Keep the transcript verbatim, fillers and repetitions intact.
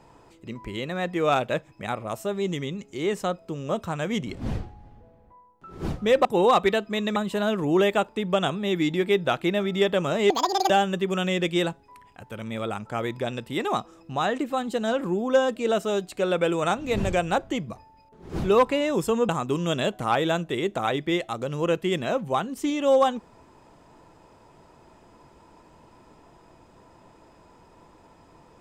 ඉතින් පේනවා ඇති ඔයාට මෙයා රස විඳින්මින් ඒ සත්තුන්ව කන විදිය. මේ බකෝ අපිටත් මෙන්න ෆන්ක්ෂනල් රූල් එකක් තිබ්බනම් මේ වීඩියෝ එකේ දකින විදියටම ඒ දාන්න තිබුණා නේද කියලා. අතර මේවා ලංකාවෙත් ගන්න තියෙනවා. මල්ටි ෆන්ක්ෂනල් රූලර් කියලා සර්ච් කරලා බැලුවා නම් ගෙන්න ගන්නත් තිබ්බා. ලෝකයේ උසම හඳුන්වන තායිලන්තයේ තායිපේ අගනුවර තියෙන one oh one